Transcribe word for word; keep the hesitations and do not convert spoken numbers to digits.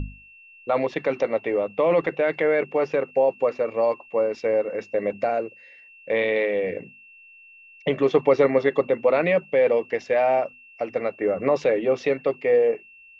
La música alternativa, todo lo que tenga que ver, puede ser pop, puede ser rock, puede ser este, metal, eh, incluso puede ser música contemporánea, pero que sea alternativa. No sé, yo siento que